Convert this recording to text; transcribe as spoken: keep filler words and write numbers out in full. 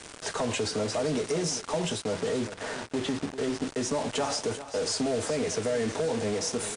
consciousness. I think it is consciousness, it is, which is it's not just a, a small thing, it's a very important thing. It's the